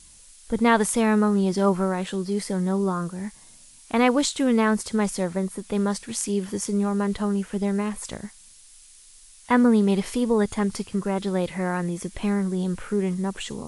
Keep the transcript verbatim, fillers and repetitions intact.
But now the ceremony is over, I shall do so no longer, and I wish to announce to my servants that they must receive the Signor Montoni for their master." Emily made a feeble attempt to congratulate her on these apparently imprudent nuptials.